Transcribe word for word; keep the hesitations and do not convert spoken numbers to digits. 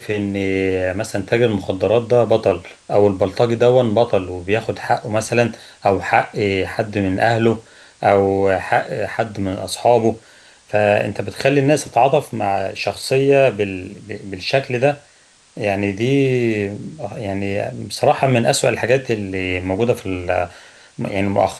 في ان مثلا تاجر المخدرات ده بطل، او البلطجي دون بطل وبياخد حقه مثلا، او حق حد من اهله، او حق حد من اصحابه. فانت بتخلي الناس تتعاطف مع شخصية بال... بالشكل ده. يعني دي يعني بصراحة من أسوأ الحاجات اللي موجودة في ال... يعني مؤخرا.